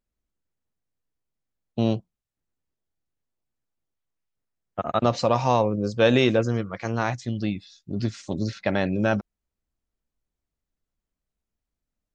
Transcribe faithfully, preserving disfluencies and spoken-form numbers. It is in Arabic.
مم. انا بصراحه بالنسبه لي لازم يبقى المكان اللي أنا قاعد فيه نظيف نظيف نظيف كمان، لان انا